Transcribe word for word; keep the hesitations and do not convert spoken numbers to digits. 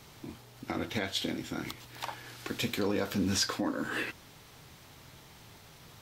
not attached to anything, particularly up in this corner.